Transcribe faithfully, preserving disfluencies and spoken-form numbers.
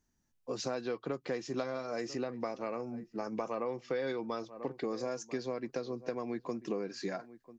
O sea, yo creo que ahí sí la, ahí sí la embarraron, la embarraron feo, más porque vos sabes que eso ahorita es un tema muy controversial.